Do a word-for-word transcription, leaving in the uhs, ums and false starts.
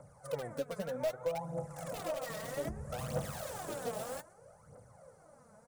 Comenté pues en el marco